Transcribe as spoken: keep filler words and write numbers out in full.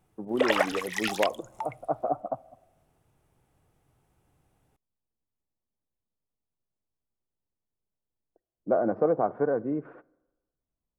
يحبوني وما بيحبوش بعض. لا انا ثابت على الفرقه دي